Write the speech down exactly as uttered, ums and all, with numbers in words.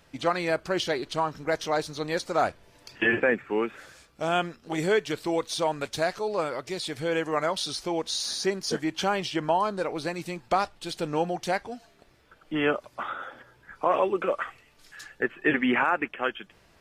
Johnny, uh, appreciate your time. Congratulations on yesterday. Yeah, thanks, boys. Um, we heard your thoughts on the tackle. Uh, I guess you've heard everyone else's thoughts since. Have you changed your mind that it was anything but just a normal tackle? Yeah. I, I look, it's, it'd be hard to coach a